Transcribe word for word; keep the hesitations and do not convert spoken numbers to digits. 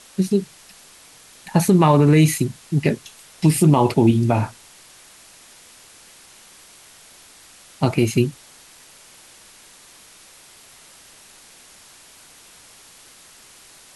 就是它是猫的类型，应该不是猫头鹰吧？OK，行，